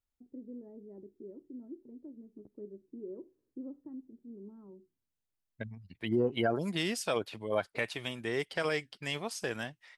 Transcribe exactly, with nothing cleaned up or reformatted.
privilegiada que eu, que não enfrenta as mesmas coisas que eu, e vou ficar me sentindo mal. E, e além disso, ela, tipo, ela quer te vender que ela é que nem você, né?